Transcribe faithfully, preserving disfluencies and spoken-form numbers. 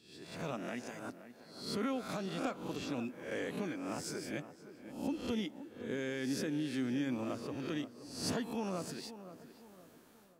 力になりたいな、それを感じた今年の、えー、去年の夏ですね。本当に、えー、にせんにじゅうにねんの夏は本当に最高の夏でした。